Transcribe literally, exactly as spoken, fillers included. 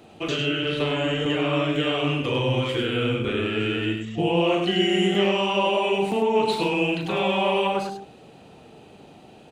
十三样样都学会，我的要服从他。